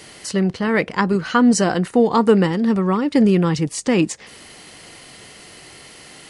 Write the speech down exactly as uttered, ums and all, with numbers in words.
Muslim cleric Abu Hamza and four other men have arrived in the United States.